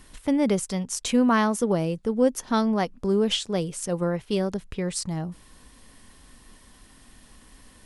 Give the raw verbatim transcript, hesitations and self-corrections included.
Off in the distance, two miles away, the woods hung like bluish lace over a field of pure snow.